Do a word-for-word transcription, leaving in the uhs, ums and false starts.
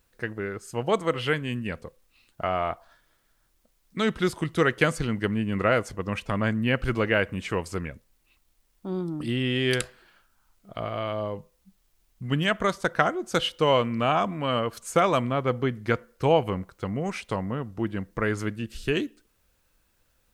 как бы свобод выражения нету. А, ну и плюс культура кэнселинга мне не нравится, потому что она не предлагает ничего взамен. Mm-hmm. И а, мне просто кажется, что нам в целом надо быть готовым к тому, что мы будем производить хейт,